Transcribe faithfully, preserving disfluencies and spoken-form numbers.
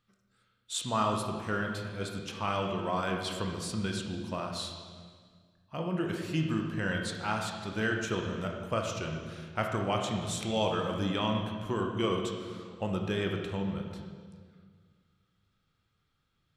Smiles the parent as the child arrives from the Sunday school class. I wonder if Hebrew parents asked their children that question after watching the slaughter of the Yom Kippur goat on the Day of Atonement.